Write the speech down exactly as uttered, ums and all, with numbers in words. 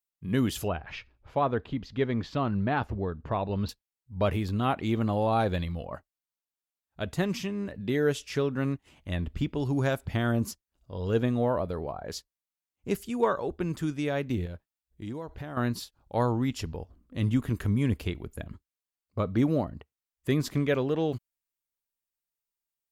Newsflash. Father keeps giving son math word problems, but he's not even alive anymore. Attention, dearest children and people who have parents, living or otherwise. If you are open to the idea, your parents are reachable and you can communicate with them. But be warned, things can get a little